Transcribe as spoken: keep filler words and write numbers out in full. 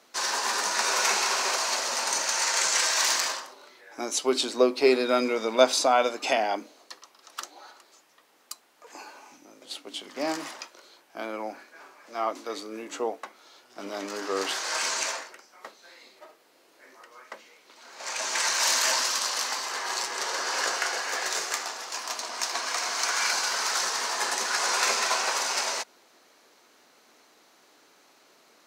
That switch is located under the left side of the cab. Switch it again, and it'll, now it does the neutral and then reverse.